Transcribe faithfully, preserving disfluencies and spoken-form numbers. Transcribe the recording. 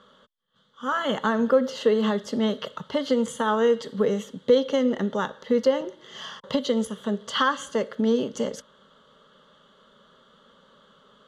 Hi, I'm going to show you how to make a pigeon salad with bacon and black pudding. Pigeon's a fantastic meat. It's